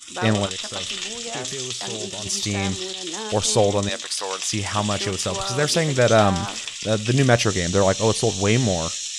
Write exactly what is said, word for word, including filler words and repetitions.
analytics of if it was sold on Steam or sold on the Epic Store and see how much it would sell. Because they're saying that um, the, the new Metro game, they're like, oh, it sold way more